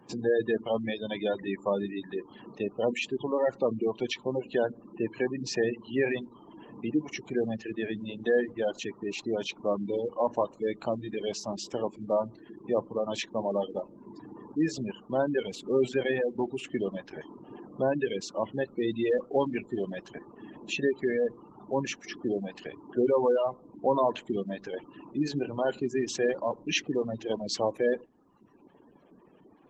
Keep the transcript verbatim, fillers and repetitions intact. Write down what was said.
deprem meydana geldiği ifade edildi. Deprem şiddet olaraktan dört açıklanırken depremin ise yerin yedi buçuk kilometre derinliğinde gerçekleştiği açıklandı. AFAD ve Kandilli Restansı tarafından yapılan açıklamalarda. İzmir, Menderes, Özdere'ye dokuz kilometre. Menderes, Ahmet Beyli'ye on bir kilometre. Çileköy'e on üç buçuk kilometre. Gölova'ya on altı kilometre. İzmir merkezi ise altmış kilometre mesafe